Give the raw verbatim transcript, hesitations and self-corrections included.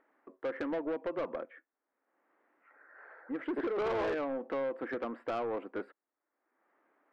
to się mogło podobać. Nie wszyscy rozumieją to, co się tam stało, że to jest